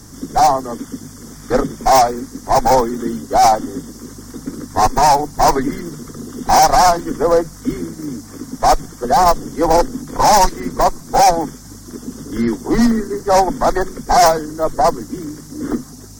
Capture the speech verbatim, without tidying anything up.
на ночь сверкает помойной яме. Попал павлин оранжевой тени, под взгляд его строгий, как мост, и вылетел моментально павлин